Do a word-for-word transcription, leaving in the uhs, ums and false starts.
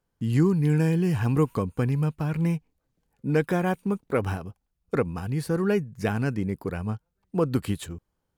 यो निर्णयले हाम्रो कम्पनीमा पार्ने नकारात्मक प्रभाव र मानिसहरूलाई जान दिने कुरामा म दुखी छु।